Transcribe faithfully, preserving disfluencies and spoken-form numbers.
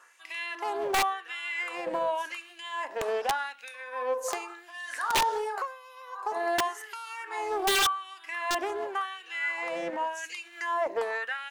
Good and lovely morning, I heard our birds sing as early as I may walk. Good and lovely morning, I heard our